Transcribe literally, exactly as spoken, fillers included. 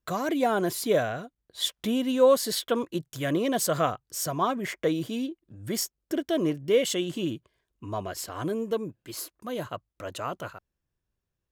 कार्यानस्य स्टीरियोसिस्टम् इत्यनेन सह समाविष्टैः विस्तृतनिर्देशैः मम सानन्दं विस्मयः प्रजातः।